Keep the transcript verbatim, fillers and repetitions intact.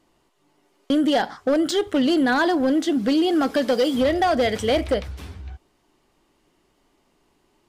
India ஒன்று புள்ளி நாலு ஒன்று பில்லியன் மக்கள் தொகை இரண்டாவது இடத்துல இருக்கு.